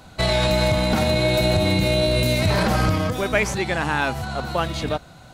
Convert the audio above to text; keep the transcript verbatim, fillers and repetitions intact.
We're basically going to have a bunch of